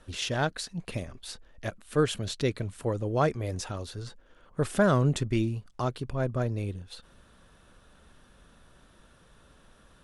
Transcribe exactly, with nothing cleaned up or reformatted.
Shacks and camps, at first mistaken for the white man's houses, were found to be occupied by natives.